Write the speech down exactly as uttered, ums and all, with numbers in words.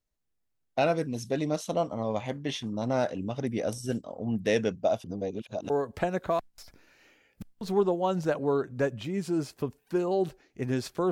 انا بالنسبه لي مثلا انا ما بحبش ان انا المغرب يأذن اقوم دابب بقى في دماغي. Or Pentecost, those were the ones that were that Jesus fulfilled in his first